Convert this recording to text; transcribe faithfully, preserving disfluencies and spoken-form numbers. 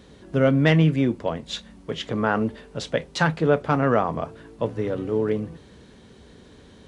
There are many viewpoints which command a spectacular panorama of the alluring